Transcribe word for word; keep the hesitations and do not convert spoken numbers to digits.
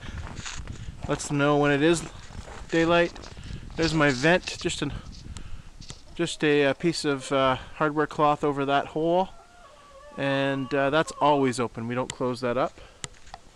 Lets them know when it is daylight. There's my vent, just an just a, a piece of uh, hardware cloth over that hole, and uh, that's always open. We don't close that up.